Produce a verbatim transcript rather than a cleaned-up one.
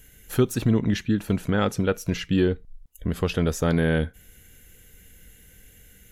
vierzig Minuten gespielt, fünf mehr als im letzten Spiel. Ich kann mir vorstellen, dass seine